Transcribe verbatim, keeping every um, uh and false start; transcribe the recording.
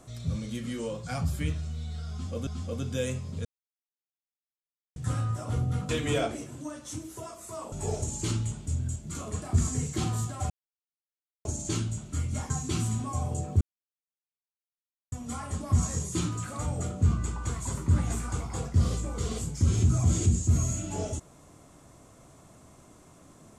I'm gonna give you an outfit of the of the day. Check me out.